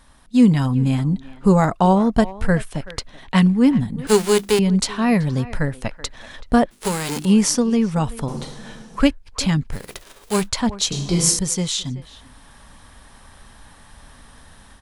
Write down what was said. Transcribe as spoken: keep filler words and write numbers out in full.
You know men who are all but perfect, and women who would be entirely perfect, but for an easily ruffled, quick-tempered, or touchy disposition.